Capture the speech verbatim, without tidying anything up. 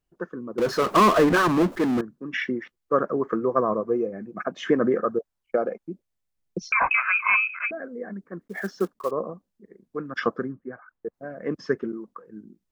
في المدرسة آه، أي نعم ممكن ما نكونش شطار أوي في اللغة العربية، يعني ما حدش فينا بيقرا بيت شعر أكيد، بس لأ يعني كان في حصة قراءة كنا شاطرين فيها، آه، امسك ال-